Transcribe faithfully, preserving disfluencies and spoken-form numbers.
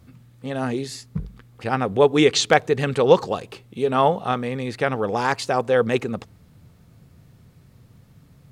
you know, he's kind of what we expected him to look like, you know. I mean, he's kind of relaxed out there making the